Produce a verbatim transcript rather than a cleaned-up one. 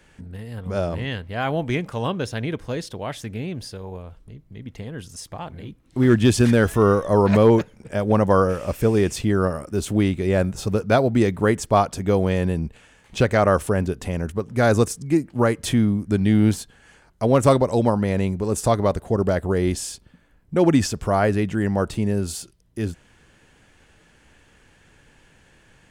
Man, oh um, man. Yeah, I won't be in Columbus. I need a place to watch the game, so uh, maybe, maybe Tanner's the spot, Nate. We were just in there for a remote at one of our affiliates here this week. Yeah, so that, that will be a great spot to go in and check out our friends at Tanner's. But, guys, let's get right to the news. I want to talk about Omar Manning, but let's talk about the quarterback race. Nobody's surprised. Adrian Martinez is